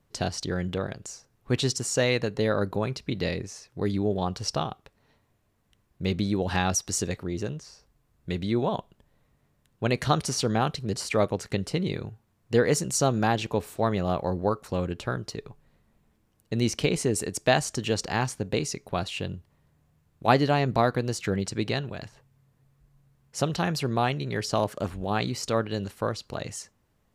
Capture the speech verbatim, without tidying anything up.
test your endurance, which is to say that there are going to be days where you will want to stop. Maybe you will have specific reasons, maybe you won't. When it comes to surmounting the struggle to continue, there isn't some magical formula or workflow to turn to. In these cases, it's best to just ask the basic question, why did I embark on this journey to begin with? Sometimes reminding yourself of why you started in the first place